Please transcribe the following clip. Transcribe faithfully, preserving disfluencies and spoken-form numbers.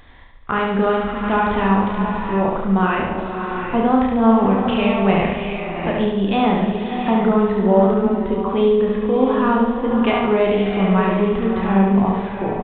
I'm going to start out and walk miles. I don't know or care where, but in the end, I'm going to Walden to clean the schoolhouse and get ready for my winter term of school.